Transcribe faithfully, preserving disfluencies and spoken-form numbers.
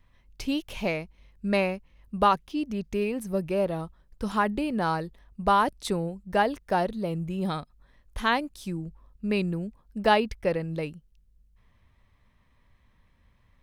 ਠੀਕ ਹੈ ਮੈਂ ਬਾਕੀ ਡਿਟੇਲਜ਼ ਵਗ਼ੈਰਾ ਤੁਹਾਡੇ ਨਾਲ ਬਾਅਦ 'ਚੋਂ ਗੱਲ ਕਰ ਲੈਂਦੀ ਹਾਂ, ਥੈਂਕ ਯੂ ਮੈਨੂੰ ਗਾਈਡ ਕਰਨ ਲਈ।